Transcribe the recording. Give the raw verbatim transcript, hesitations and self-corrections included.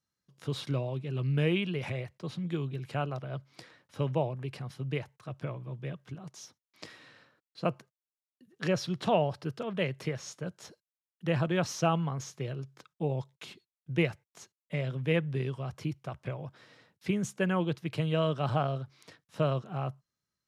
förslag eller möjligheter som Google kallar det för vad vi kan förbättra på vår webbplats. Så att resultatet av det testet, det hade jag sammanställt och bett er webbyrå att titta på. Finns det något vi kan göra här för att